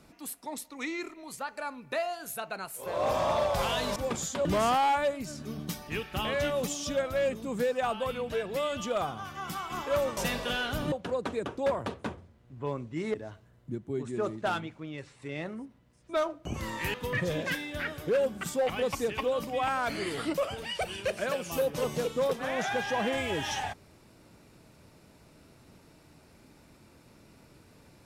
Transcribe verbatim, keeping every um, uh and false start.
construirmos a grandeza da nação. Oh! Mas eu, se eleito vereador em Uberlândia, eu sou o protetor. Bom dia. Depois o de senhor eleito. Tá me conhecendo? Não. É. Eu sou o protetor do agro. Eu sou o protetor dos cachorrinhos.